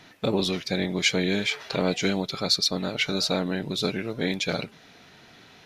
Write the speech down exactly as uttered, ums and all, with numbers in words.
و بزرگترین گشایش، توجه متخصصان ارشد سرمایه‌گذاری را به این جلب